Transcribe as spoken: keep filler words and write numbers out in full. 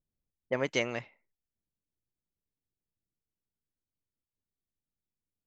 ยังไม่เจ๊งเลย